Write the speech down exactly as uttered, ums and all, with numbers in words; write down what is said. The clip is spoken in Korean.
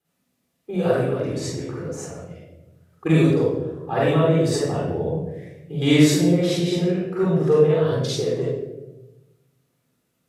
이 아리마대 요셉이 그런 사람이에요. 그리고 또 아리마대 요셉 말고 예수님의 시신을 그 무덤에 앉히게 된